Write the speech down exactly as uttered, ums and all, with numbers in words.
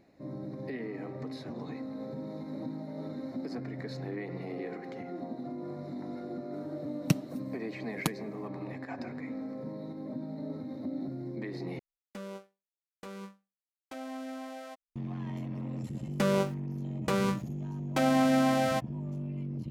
Ее поцелуй за прикосновение ее руки. Вечная жизнь была бы мне каторгой. Без ней.